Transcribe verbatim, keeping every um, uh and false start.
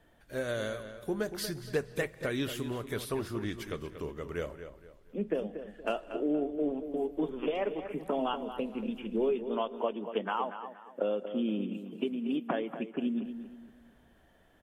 É, como é que se detecta isso numa questão jurídica, doutor Gabriel? Então, uh, o, o, o, os verbos que estão lá no cento e vinte e dois do nosso Código Penal, uh, que delimita esse crime